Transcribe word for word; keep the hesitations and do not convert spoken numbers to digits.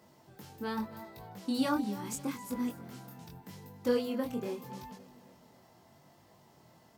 はいよいよ明日発売というわけで